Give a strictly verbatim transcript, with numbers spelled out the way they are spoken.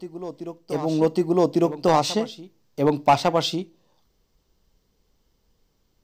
লতিগুলো অতিরিক্ত এবং লতিগুলো অতিরিক্ত আসে এবং পাশাপাশি